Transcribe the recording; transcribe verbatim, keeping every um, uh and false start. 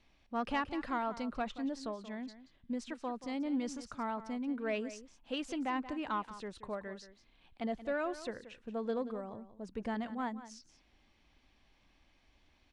While Captain Carleton questioned the soldiers, Mister Fulton and Missus Carleton and Grace hastened back to the officers' quarters, and a thorough search for the little girl was begun at once.